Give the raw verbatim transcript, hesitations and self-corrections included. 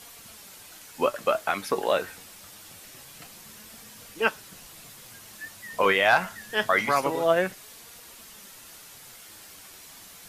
What? But I'm still alive. Yeah. Oh yeah? yeah Are you probably. still alive?